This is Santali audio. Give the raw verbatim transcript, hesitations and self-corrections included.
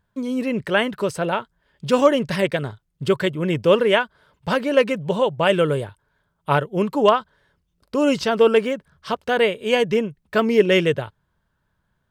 ᱤᱧ ᱤᱧᱨᱮᱱ ᱠᱞᱟᱭᱮᱱᱴ ᱠᱚ ᱥᱟᱞᱟᱜ ᱡᱚᱦᱚᱲᱤᱧ ᱛᱟᱦᱮᱸ ᱠᱟᱱᱟ ᱡᱚᱠᱷᱮᱡ ᱩᱱᱤ ᱫᱚᱞ ᱨᱮᱭᱟᱜ ᱵᱷᱟᱜᱮ ᱞᱟᱹᱜᱤᱫ ᱵᱚᱦᱚᱜ ᱵᱟᱭ ᱞᱚᱞᱚᱭᱟ ᱟᱨ ᱩᱱᱠᱩᱣᱟᱜ ᱛᱩᱨᱩᱭ ᱪᱟᱸᱫᱳ ᱞᱟᱹᱜᱤᱫ ᱦᱟᱯᱛᱟᱨᱮ ᱮᱭᱟᱭ ᱫᱤᱱ ᱠᱟᱹᱢᱤᱭ ᱞᱟᱹᱭ ᱞᱮᱫᱟ ᱾